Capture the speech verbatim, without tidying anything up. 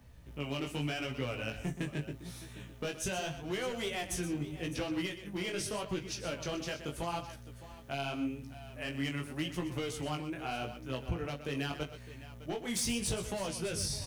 A wonderful man of God. Eh? But uh, where are we at in, in John? We get, we're going to start with uh, John chapter five, um, and we're going to read from verse one. Uh, they'll put it up there now. But what we've seen so far is this.